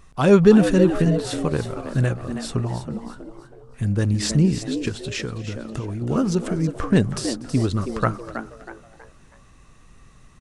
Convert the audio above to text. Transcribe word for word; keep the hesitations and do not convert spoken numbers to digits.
I have been a fairy prince forever and ever so long. And then he sneezed, just to show that though he was a fairy prince, he was not proud.